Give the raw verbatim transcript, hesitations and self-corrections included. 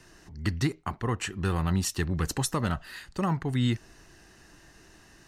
Kdy a proč byla na místě vůbec postavena, to nám poví